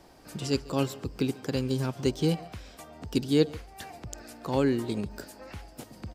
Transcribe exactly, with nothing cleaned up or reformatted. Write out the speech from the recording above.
जैसे कॉल्स पर क्लिक करेंगे, यहाँ पर देखिए क्रिएट कॉल लिंक,